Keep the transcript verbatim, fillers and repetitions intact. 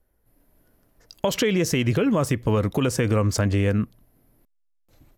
ஆஸ்திரேலிய செய்திகள் வாசிப்பவர் குலசேகரம் சஞ்சயன்.